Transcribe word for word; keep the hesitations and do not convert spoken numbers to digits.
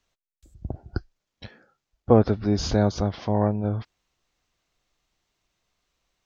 Both of these cells are foreign